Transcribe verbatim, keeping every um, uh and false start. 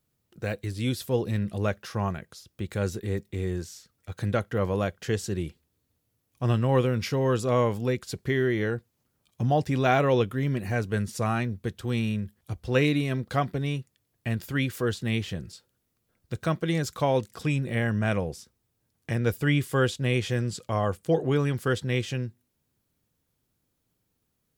that is useful in electronics because it is a conductor of electricity. On the northern shores of Lake Superior, a multilateral agreement has been signed between a palladium company and three First Nations. The company is called Clean Air Metals, and the three First Nations are Fort William First Nation,